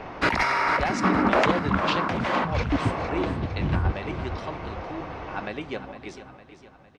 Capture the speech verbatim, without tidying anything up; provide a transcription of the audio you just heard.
يثبت بزيادة بشكل واضح وصريح إن عملية خلق الكون عملية معجزة.